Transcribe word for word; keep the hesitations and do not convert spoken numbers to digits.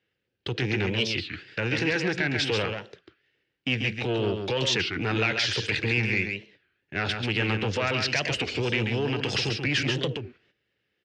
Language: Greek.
τότε δύναμη έχει. Δηλαδή δεν χρειάζεται να κάνεις τώρα ειδικό κόνσεπτ, να αλλάξεις το παιχνίδι, ας πούμε, για να το βάλεις κάπως στο χορηγό, να το χρησιμοποιήσουν.